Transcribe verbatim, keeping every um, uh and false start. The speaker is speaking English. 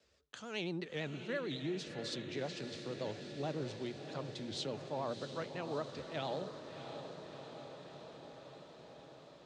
Kind and very useful suggestions for the letters we've come to so far, but right now we're up to L.